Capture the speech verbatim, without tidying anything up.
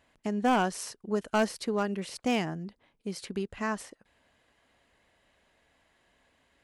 and thus, with us to understand is to be passive.